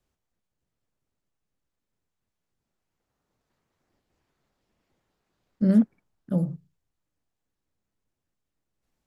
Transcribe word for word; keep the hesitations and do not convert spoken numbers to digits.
응? 어.